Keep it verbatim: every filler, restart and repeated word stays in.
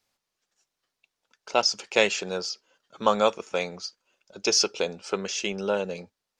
Classification is, among other things, a discipline for machine learning.